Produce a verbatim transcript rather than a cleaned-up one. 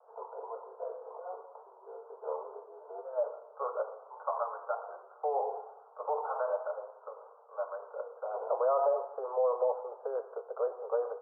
something which is eight hundred years ago with the use of air. But I can't remember exactly. Before, before the pandemic, I think, from memory. But, um, and we are getting to see more and more from the series because the great engravers